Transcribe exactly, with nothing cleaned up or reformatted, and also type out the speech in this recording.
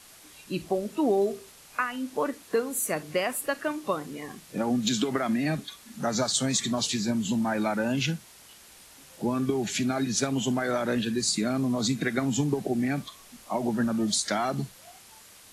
e pontuou a importância desta campanha. É um desdobramento das ações que nós fizemos no Maio Laranja. Quando finalizamos o Maio Laranja desse ano, nós entregamos um documento ao governador do estado,